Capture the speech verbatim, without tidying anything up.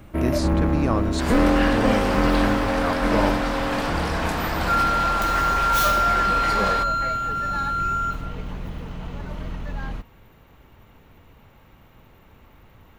This, to be honest,